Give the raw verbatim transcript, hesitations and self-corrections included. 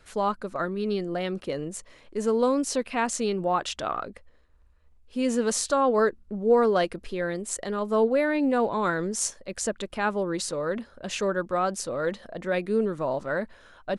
flock of Armenian lambkins, is a lone Circassian watchdog. He is of a stalwart, warlike appearance, and although wearing no arms, except a cavalry sword, a shorter broadsword, a dragoon revolver, a